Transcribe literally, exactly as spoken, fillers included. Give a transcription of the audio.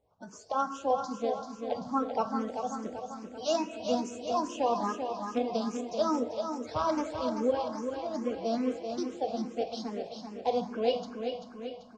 with staff shortages and poor government estimates. Yet they still showed up and they still tirelessly worked through the various peaks of infection at a great, great, great